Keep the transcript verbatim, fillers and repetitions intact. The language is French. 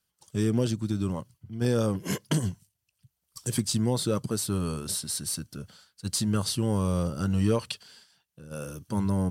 Et moi, j'écoutais de loin. Mais euh, effectivement, c'est après ce, c'est, c'est cette, cette immersion euh, à New York, euh, pendant,